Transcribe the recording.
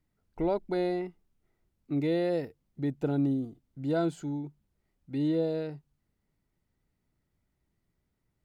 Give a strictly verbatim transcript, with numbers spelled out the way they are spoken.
Klokpe ngge betrani biansu beye